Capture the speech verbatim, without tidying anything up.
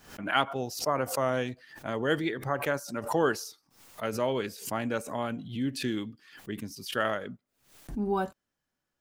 on Apple, Spotify, uh, wherever you get your podcasts. And of course, as always, find us on YouTube where you can subscribe. What?